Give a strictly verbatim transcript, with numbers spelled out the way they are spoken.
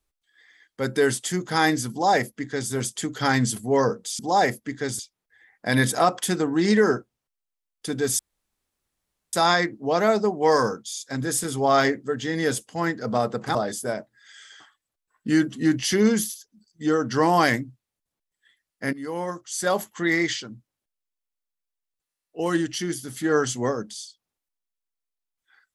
But there's two kinds of life because there's two kinds of words. Life because, and it's up to the reader to decide what are the words. And this is why Virginia's point about the palace, that you, you choose your drawing and your self-creation, or you choose the Führer's words.